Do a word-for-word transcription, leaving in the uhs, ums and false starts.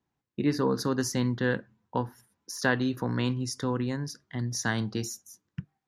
It is also the center of study for many historians and scientists.